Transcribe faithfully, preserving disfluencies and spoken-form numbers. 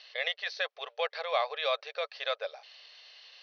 ଏଣିକି ସେ ପୂର୍ବଠାରୁ ଆହୁରି ଅଧିକ କ୍ଷୀର ଦେଲା।